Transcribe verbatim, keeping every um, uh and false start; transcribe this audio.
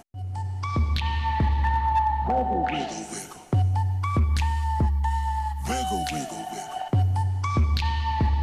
Wiggle, wiggle, wiggle. Wiggle, wiggle, wiggle.